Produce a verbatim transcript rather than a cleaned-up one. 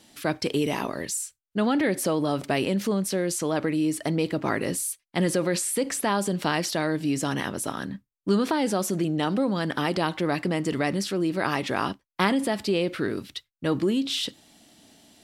for up to eight hours. No wonder it's so loved by influencers, celebrities, and makeup artists, and has over six thousand five-star reviews on Amazon. Lumify is also the number one eye doctor recommended redness reliever eye drop, and it's F D A approved. No bleach,